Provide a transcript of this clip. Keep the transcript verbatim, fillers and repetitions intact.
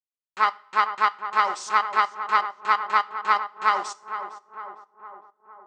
House, house, house, house, house, house, house, house.